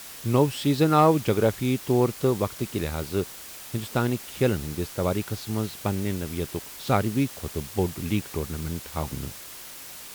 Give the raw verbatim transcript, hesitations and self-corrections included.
نوٚو سیزن آو جغرافیٲیی طور تہٕ وقتہٕ کہِ لحاظٕ ہندوستٲنی کھیلن ہٕنٛدِس توٲریخس منٛز پننہِ نوعیتُک ساروِی کھۄتہٕ بوٚڑ لیگ ٹورنامنٹ ہاونہٕ۔